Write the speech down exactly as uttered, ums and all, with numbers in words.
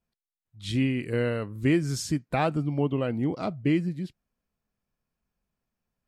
de uh, vezes citada no Modular New, a base diz